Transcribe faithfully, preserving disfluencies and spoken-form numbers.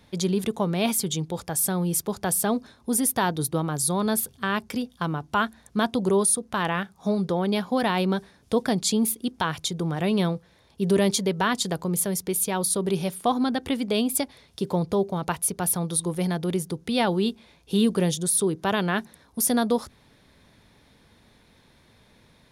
de livre comércio de importação e exportação os estados do Amazonas, Acre, Amapá, Mato Grosso, Pará, Rondônia, Roraima, Tocantins e parte do Maranhão. E durante debate da Comissão Especial sobre Reforma da Previdência, que contou com a participação dos governadores do Piauí, Rio Grande do Sul e Paraná, o senador